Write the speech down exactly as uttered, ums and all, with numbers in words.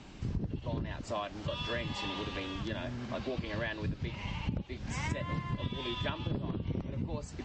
gone outside and got drenched, and it would have been, you know, like walking around with a big, big set of, of woolly jumpers on. But of course,